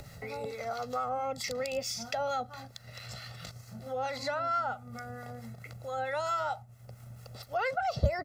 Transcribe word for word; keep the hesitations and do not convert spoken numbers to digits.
Come on, Therese, stop. What's up? What up? Why is my hair